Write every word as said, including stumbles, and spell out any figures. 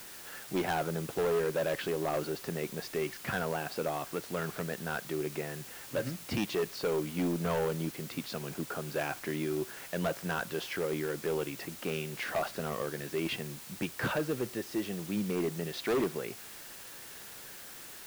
we have an employer that actually allows us to make mistakes, kind of laughs it off. Let's learn from it, not do it again. Let's mm-hmm. teach it so you know and you can teach someone who comes after you, and let's not destroy your ability to gain trust in our organization because of a decision we made administratively.